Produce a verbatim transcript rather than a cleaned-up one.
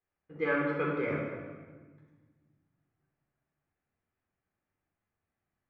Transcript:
Damage from damp.